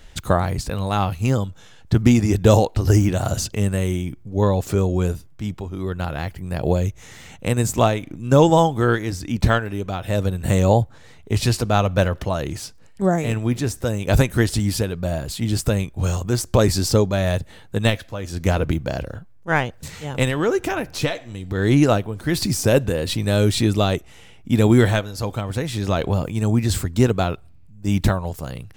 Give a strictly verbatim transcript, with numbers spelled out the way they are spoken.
Christ and allow him to be the adult to lead us in a world filled with people who are not acting that way. And it's like no longer is eternity about heaven and hell. It's just about a better place. Right. And we just think, I think, Christy, you said it best. You just think, well, this place is so bad, the next place has got to be better. Right. Yeah. And it really kind of checked me, Brie. Like when Christy said this, you know, she was like, you know, we were having this whole conversation. She's like, well, you know, we just forget about the eternal thing.